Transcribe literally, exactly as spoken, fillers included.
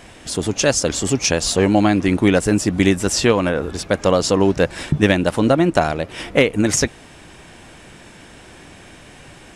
Il suo successo è il suo successo, è un momento in cui la sensibilizzazione rispetto alla salute diventa fondamentale e nel secondo